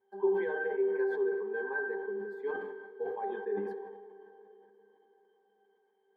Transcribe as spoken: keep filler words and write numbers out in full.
confiable en caso de problemas de actualización o fallos de disco.